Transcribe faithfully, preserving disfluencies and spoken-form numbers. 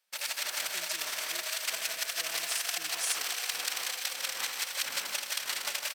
into a big runs through the city.